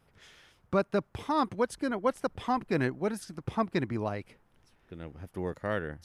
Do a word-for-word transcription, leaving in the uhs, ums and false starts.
But the pump, what's gonna? What's the pump gonna? What is the pump gonna be like? It's gonna have to work harder.